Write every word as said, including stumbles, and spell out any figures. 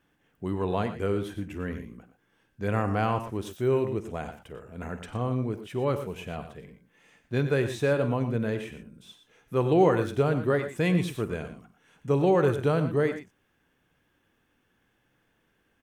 We were like those who dream. Then our mouth was filled with laughter, and our tongue with joyful shouting. Then they said among the nations, the Lord has done great things for them. The Lord has done great